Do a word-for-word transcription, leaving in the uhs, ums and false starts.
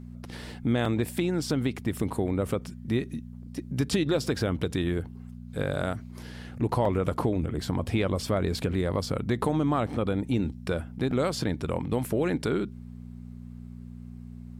Men det finns en viktig funktion därför att det, det tydligaste exemplet är ju eh, lokalredaktioner, liksom, att hela Sverige ska leva så här. Det kommer marknaden inte, det löser inte dem. De får inte ut